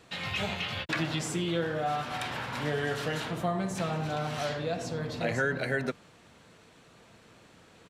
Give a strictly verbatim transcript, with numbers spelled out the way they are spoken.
Did you see your uh, your French performance on uh, R B S or T S? I heard I heard the